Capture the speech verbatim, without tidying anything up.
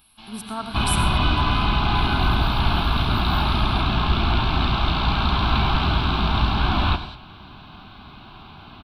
It was Barbara herself.